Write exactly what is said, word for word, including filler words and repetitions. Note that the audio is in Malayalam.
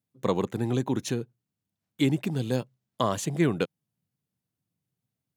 പ്രവർത്തനങ്ങളെക്കുറിച്ച് എനിക്ക് നല്ല ആശങ്കയുണ്ട്.